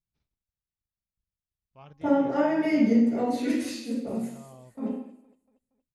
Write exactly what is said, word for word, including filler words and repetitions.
Var diye Tamam A V M'ye git alışveriş yap. Ya